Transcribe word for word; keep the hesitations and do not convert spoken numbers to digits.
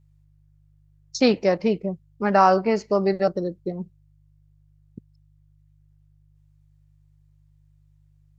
ठीक है ठीक है, मैं डाल के इसको भी रख देती हूँ।